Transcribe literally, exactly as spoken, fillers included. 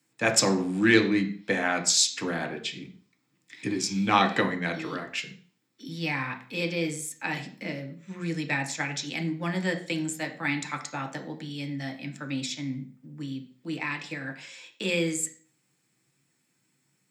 That's a really bad strategy. It is not going that direction. Yeah, it is a, a really bad strategy. And one of the things that Brian talked about that will be in the information we we add here is